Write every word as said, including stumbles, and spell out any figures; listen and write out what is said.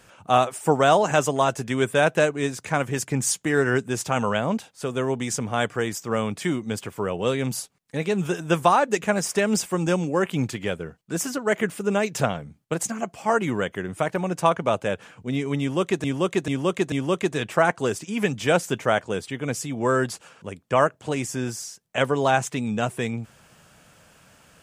Uh, Pharrell has a lot to do with that. That is kind of his conspirator this time around. So there will be some high praise thrown to Mister Pharrell Williams. And again, the, the vibe that kind of stems from them working together. This is a record for the nighttime, but it's not a party record. In fact, I'm going to talk about that. When you when you look at the, you look at the, you look at the, you look at the track list, even just the track list, you're going to see words like dark places, everlasting nothing.